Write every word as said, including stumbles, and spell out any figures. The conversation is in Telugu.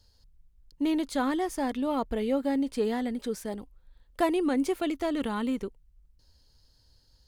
నేను చాలా సార్లు ఆ ప్రయోగాన్ని చేయాలని చూసాను, కానీ మంచి ఫలితాలు రాలేదు.